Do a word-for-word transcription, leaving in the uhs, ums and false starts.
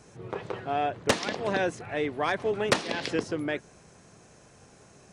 Uh, the rifle has a rifle-length gas system. Make